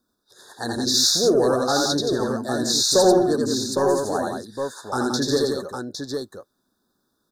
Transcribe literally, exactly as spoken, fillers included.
And he swore unto him and sold him his birthright unto Jacob. Unto Jacob.